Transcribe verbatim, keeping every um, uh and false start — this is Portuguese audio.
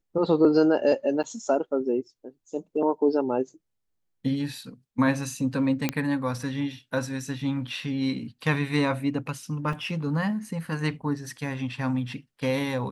Não, só tô dizendo, é, é necessário fazer isso. A gente sempre tem uma coisa a mais. Isso, mas assim, também tem aquele negócio, a gente, às vezes a gente quer viver a vida passando batido, né? Sem fazer coisas que a gente realmente quer